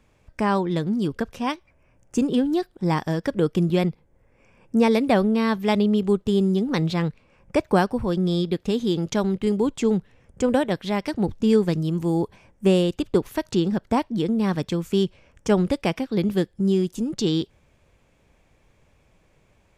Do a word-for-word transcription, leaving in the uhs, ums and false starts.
cao lẫn nhiều cấp khác, chính yếu nhất là ở cấp độ kinh doanh. Nhà lãnh đạo Nga Vladimir Putin nhấn mạnh rằng kết quả của hội nghị được thể hiện trong tuyên bố chung, trong đó đặt ra các mục tiêu và nhiệm vụ về tiếp tục phát triển hợp tác giữa Nga và châu Phi trong tất cả các lĩnh vực như chính trị,